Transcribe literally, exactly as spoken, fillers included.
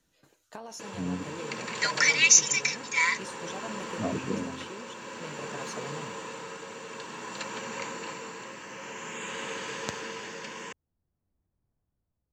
Cal assenyalar que Lleida quedava disposada disposada amb aquest tipus d'arxius, mentre que Barcelona no.